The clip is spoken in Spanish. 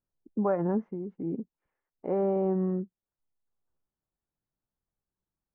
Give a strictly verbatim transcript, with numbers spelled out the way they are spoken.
Bueno, sí, sí. Em,